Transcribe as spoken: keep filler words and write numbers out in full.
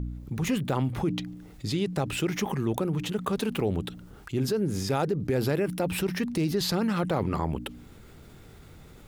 بہٕ چھس دم پھٕٹۍ ز یہ تبصرٕ چھکھ لوٗکن وٕچھنہٕ خٲطرٕ تروومت ییٚلہ زن زیادٕ بے ضرر تبصرٕ چھ تیزی سان ہٹاونہٕ آمت۔